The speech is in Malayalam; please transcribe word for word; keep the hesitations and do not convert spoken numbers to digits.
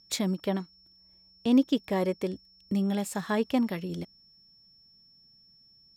ക്ഷമിക്കണം, എനിക്ക് ഇക്കാര്യത്തിൽ നിങ്ങളെ സഹായിക്കാൻ കഴിയില്ല.